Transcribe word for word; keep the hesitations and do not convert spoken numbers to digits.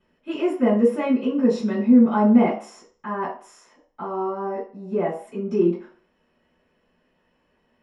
He is then the same Englishman whom I met at... Ah, uh, yes, indeed.